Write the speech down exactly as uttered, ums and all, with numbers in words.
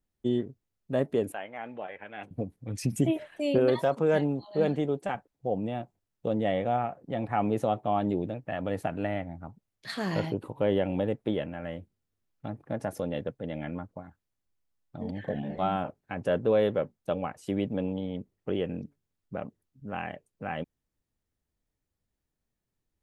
ได้เปลี่ยนสายงานบ่อยขนาดผมจริงจริๆงคือๆน่าถ้าสนใจเพื่อนเพื่อนที่รู้จักผมเนี่ยส่วนใหญ่ก็ยังทำวิศวกรอยู่ตั้งแต่บริษัทแรกนะครับค่ก็คือเขาะก็ยังไม่ได้เปลี่ยนอะไรก็ก็จะส่วนใหญ่จะเป็นอย่างนั้นมากกว่าของผมว่าอาจจะด้วยแบบจังหวะชีวิตมันมีเปลี่ยนแบบหลายหลาย